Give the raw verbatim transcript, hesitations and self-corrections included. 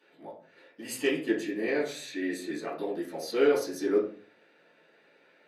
Moi. L'hystérie qu'elle génère chez ses ardents défenseurs, ses zélotes